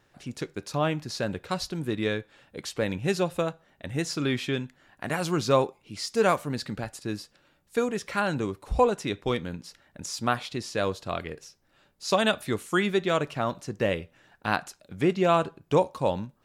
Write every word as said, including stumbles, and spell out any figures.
He took the time to send a custom video explaining his offer and his solution, and as a result, he stood out from his competitors, filled his calendar with quality appointments, and smashed his sales targets. Sign up for your free Vidyard account today at vidyard dot com